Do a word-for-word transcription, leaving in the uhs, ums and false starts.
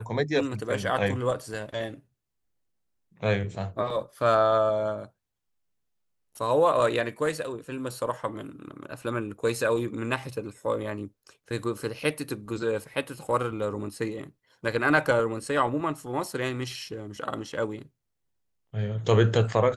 كوميديا في ما تبقاش الفيلم، قاعد طول ايوه. الوقت زهقان. ايوه فاهم. اه ف فهو آه، يعني كويس قوي فيلم الصراحة، من من الأفلام الكويسة قوي من ناحية الحوار يعني، في جو- في حتة الجزء، في حتة حوار الرومانسية يعني. لكن أنا كرومانسية عموما في مصر يعني مش مش مش قوي يعني. ايوه طب انت اتفرجت